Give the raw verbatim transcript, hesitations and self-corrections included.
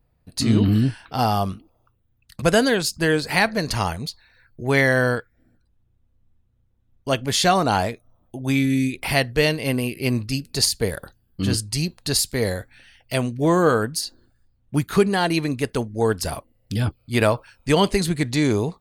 too. Mm-hmm. Um, but then there's there's have been times where, like Michelle and I, we had been in a, in deep despair, mm-hmm. just deep despair, and words, we could not even get the words out. Yeah. You know, the only things we could do